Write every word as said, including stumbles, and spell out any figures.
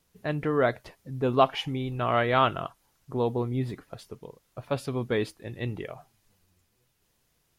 and direct the Lakshmi Narayana Global Music Festival, a festival based in India.